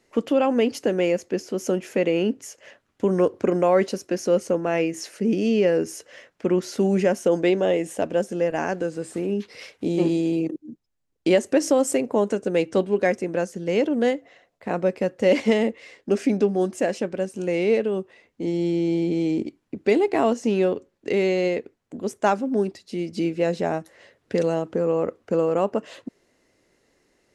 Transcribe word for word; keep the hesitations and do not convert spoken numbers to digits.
Culturalmente também as pessoas são diferentes. Pro no pro norte as pessoas são mais frias, pro sul já são bem mais abrasileiradas, assim. Sim. E, e as pessoas se encontram também. Todo lugar tem brasileiro, né? Acaba que até no fim do mundo se acha brasileiro. E, e bem legal, assim. Eu eh, gostava muito de, de viajar pela, pela, pela Europa.